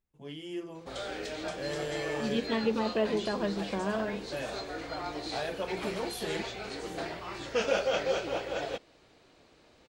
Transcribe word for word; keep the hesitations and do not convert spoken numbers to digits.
tranquilo. É... Disse que vai apresentar o resultado. É. Aí acabou que não sei.